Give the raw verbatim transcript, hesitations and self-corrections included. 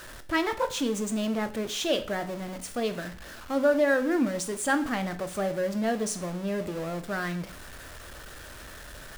Pineapple cheese is named after its shape rather than its flavor, although there are rumors that some pineapple flavor is noticeable near the oiled rind.